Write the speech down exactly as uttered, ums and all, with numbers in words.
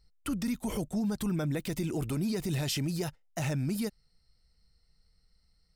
تدرك حكومة المملكة الأردنية الهاشمية أهمية